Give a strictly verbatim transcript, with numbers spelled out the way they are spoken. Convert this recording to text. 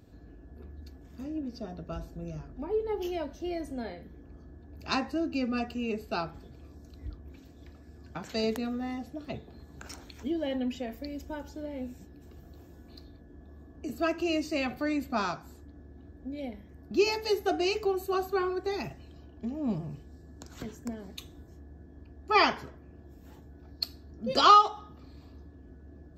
Why you be trying to bust me out? Why you never give kids nothing? I do give my kids something. I fed them last night. You letting them share freeze pops today? It's my kids sharing freeze pops. Yeah. Yeah, if it's the big ones, what's wrong with that? Mm. It's not. Roger. Yeah. Go.